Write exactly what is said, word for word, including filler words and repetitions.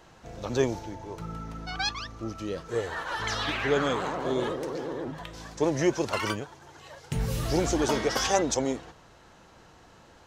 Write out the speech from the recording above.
난장이국도 있고요. 우주에. 네. 그다음에 그 저는 유에프오도 봤거든요. 구름 속에서 이렇게 하얀 점이